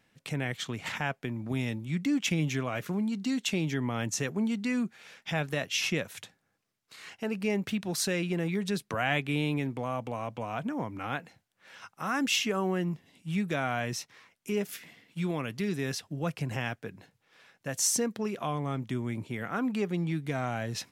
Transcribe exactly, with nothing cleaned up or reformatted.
can actually happen when you do change your life, and when you do change your mindset, when you do have that shift. And again, people say, you know, you're just bragging and blah, blah, blah. No, I'm not. I'm showing you guys, if you want to do this, what can happen. That's simply all I'm doing here. I'm giving you guys